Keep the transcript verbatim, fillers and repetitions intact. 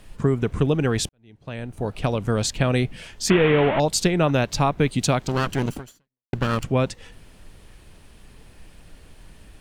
approved the preliminary spending plan for Calaveras County. C A O Altstein, on that topic, you talked a lot during the first about what